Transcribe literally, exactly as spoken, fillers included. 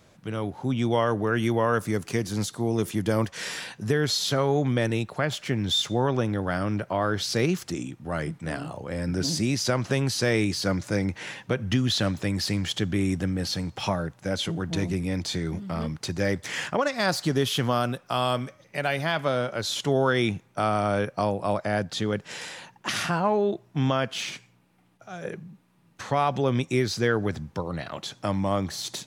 you know, who you are, where you are, if you have kids in school, if you don't. There's so many questions swirling around our safety right now. And the see something, say something, but do something seems to be the missing part. That's what we're mm-hmm. digging into mm-hmm. um, today. I want to ask you this, Siobhan, um, and I have a, a story uh, I'll, I'll add to it. How much uh, problem is there with burnout amongst